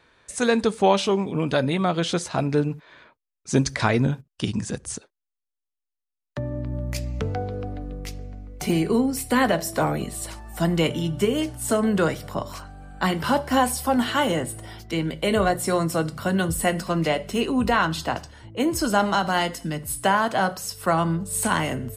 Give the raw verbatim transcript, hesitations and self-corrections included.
Exzellente Forschung und unternehmerisches Handeln sind keine Gegensätze. T U Startup Stories. Von der Idee zum Durchbruch. Ein Podcast von Highest, dem Innovations- und Gründungszentrum der T U Darmstadt, in Zusammenarbeit mit Startups from Science.